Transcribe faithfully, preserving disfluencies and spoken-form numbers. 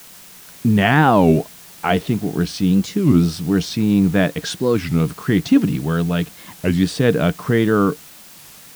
now I think what we're seeing too is we're seeing that explosion of creativity where, like, as you said, a creator